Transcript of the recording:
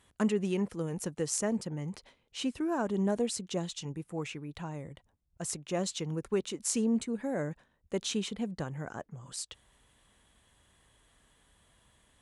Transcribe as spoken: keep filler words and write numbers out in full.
Under the influence of this sentiment, she threw out another suggestion before she retired, a suggestion with which it seemed to her that she should have done her utmost.